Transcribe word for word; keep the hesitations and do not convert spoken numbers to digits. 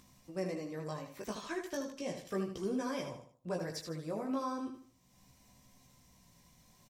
women in your life with a heartfelt gift from Blue Nile. Whether it's for your mom